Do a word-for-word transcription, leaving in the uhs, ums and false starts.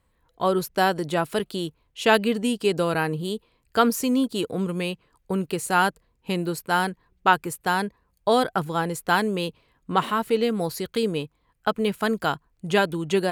اور استاد جعفر کی شاگردی کے دوران ہی کم سنی کی عمر میں ان کے ساتھ ہندوستان، پاکستان اور افغانستان میں محافل موسیقی میں اپنے فن کا جادو جگا